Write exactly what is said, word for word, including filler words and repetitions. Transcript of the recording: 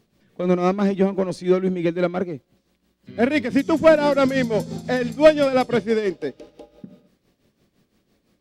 cuando nada más ellos han conocido a Luis Miguel de la Margue. Enrique, si tú fueras ahora mismo el dueño de la Presidente,